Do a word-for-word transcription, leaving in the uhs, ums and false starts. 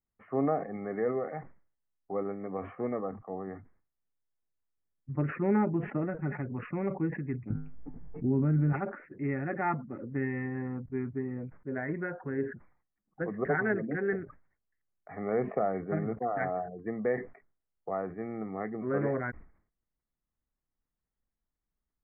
برشلونة ان ريال وقع ولا ان برشلونة بقت قوية؟ برشلونة، بص أقول لك على حاجة، برشلونة كويسة جدا، وبل بالعكس هي راجعة ب... ب... ب... ب... بلعيبة كويسة. بس خد بالك تعالى احنا لسه نتكلم. احنا لسه عايزين فاهمك. لنا، عايزين باك وعايزين مهاجم الله صريح. ينور عليك.